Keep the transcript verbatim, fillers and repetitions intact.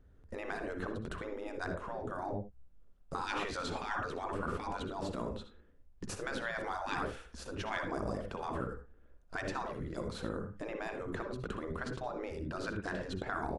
Any man who comes between me and that Kroll girl, ah, she's as hard as one of her father's millstones. It's the misery of my life, it's the joy of my life to love her. I tell you, young sir, any man who comes between Crystal and me does it at his peril.